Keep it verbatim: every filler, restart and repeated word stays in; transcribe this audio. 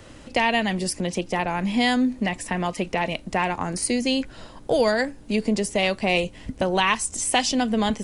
data and I'm just going to take data on him. Next time I'll take data, data on Susie. Or you can just say, okay, the last session of the month is